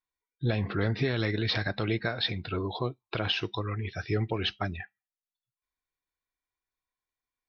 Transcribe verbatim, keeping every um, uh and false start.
La influencia de la Iglesia católica se introdujo tras su colonización por España.